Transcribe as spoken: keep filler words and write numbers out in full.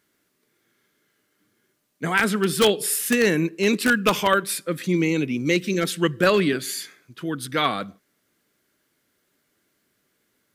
Now, as a result, sin entered the hearts of humanity, making us rebellious towards God.